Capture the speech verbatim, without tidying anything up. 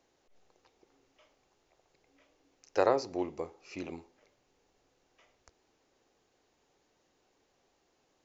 тарас бульба фильм